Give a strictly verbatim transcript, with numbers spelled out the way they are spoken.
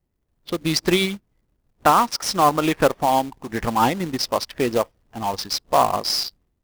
So these three tasks normally performed to determine in this first phase of analysis pass